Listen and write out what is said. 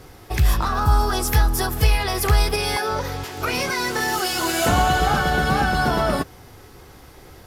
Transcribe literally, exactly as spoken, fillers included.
Always felt so fearless with you. Remember